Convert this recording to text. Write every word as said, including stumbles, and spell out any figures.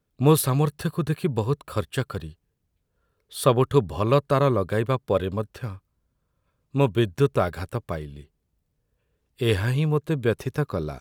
ମୋ ସାମର୍ଥ୍ୟକୁ ଦେଖି ବହୁତ ଖର୍ଚ୍ଚ କରି, ସବୁଠୁ ଭଲ ତାର ଲଗାଇବା ପରେ ମଧ୍ୟ ମୁଁ ବିଦ୍ୟୁତ୍ ଆଘାତ ପାଇଲି, ଏହା ହିଁ ମୋତେ ବ୍ୟଥିତ କଲା।